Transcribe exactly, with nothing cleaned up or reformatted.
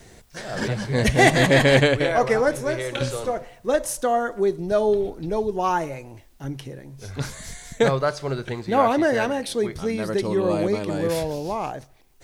Yeah, okay, let's let's let's start. Let's start with no no lying. I'm kidding. No, that's one of the things. No, I'm a, I'm actually we, pleased that you're awake and life. We're all alive.